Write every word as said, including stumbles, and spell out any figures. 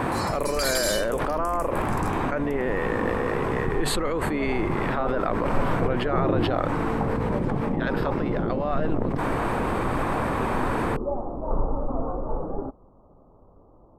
القرار أن يسرعوا في هذا الأمر رجاء رجاء. يعني خطية عوائل